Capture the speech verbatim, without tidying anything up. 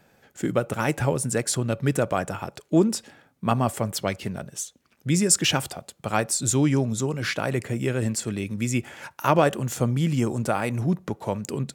für über dreitausendsechshundert Mitarbeiter hat und Mama von zwei Kindern ist. Wie sie es geschafft hat, bereits so jung so eine steile Karriere hinzulegen, wie sie Arbeit und Familie unter einen Hut bekommt und